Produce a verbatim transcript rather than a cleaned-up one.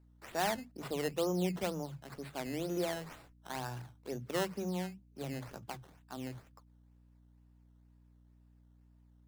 y sobre todo mucho amor a sus familias, a el prójimo y a nuestra patria, a México.